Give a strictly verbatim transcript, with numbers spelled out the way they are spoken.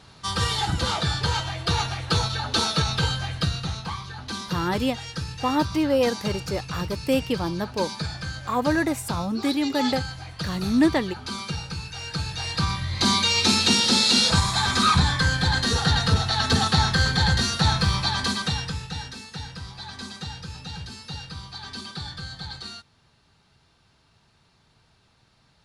ഭാര്യ party wear ധരിച്ച് അകത്തേക്ക് വന്നപ്പോ അവളുടെ സൗന്ദര്യം കണ്ട് കണ്ണു തള്ളി.